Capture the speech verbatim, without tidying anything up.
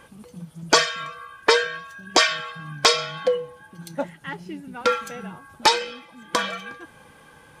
Ashley's not better.